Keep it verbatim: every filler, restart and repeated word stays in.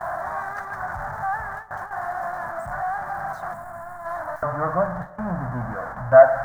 You're going to see in the video that